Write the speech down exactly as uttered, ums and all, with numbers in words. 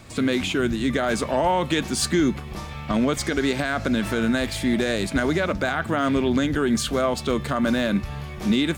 to make sure that you guys all get the scoop on what's going to be happening for the next few days. Now, we got a background little lingering swell still coming in. Need to